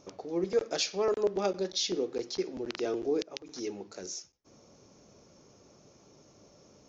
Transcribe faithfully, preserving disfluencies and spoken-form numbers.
ku buryo ashobora no guha agaciro gake umuryango we ahugiye mu kazi